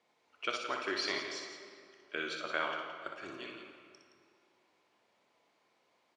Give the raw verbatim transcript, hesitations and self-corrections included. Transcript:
Just What You Sings is about opinion.